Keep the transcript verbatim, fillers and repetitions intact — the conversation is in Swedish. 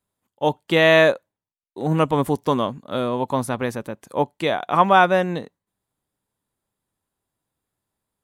Och eh, hon höll på med foton då och var konstnär på det sättet. Och eh, han var även